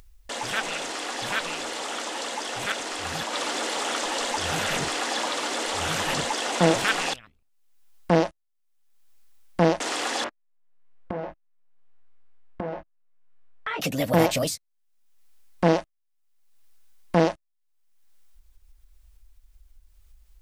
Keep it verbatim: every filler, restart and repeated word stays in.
I could live with that choice.